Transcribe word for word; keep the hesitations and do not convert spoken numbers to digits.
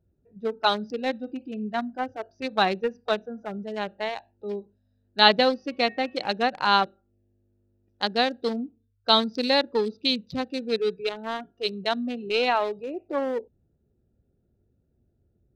जो काउंसलर जो कि किंगडम का सबसे वाइज़ेस्ट पर्सन समझा जाता है, तो राजा उससे कहता है कि अगर आप अगर तुम काउंसलर को उसकी इच्छा के विरुद्ध यहाँ किंगडम में ले आओगे तो